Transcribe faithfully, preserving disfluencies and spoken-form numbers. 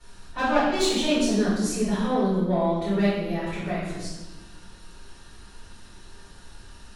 I brought Mister Jameson up to see the hole in the wall directly after breakfast.